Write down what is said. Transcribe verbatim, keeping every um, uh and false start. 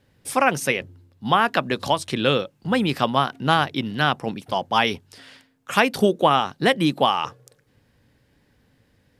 ฝรั่งเศสมากับ The Cost Killer ไม่มีคำว่าหน้าอินหน้าพรมอีกต่อไปใครถูกกว่าและดีกว่า